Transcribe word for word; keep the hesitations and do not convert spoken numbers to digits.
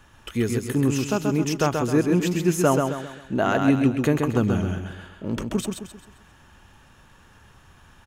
portuguesa que nos Estados Unidos está a fazer investigação na área do cancro da mama. Um percurso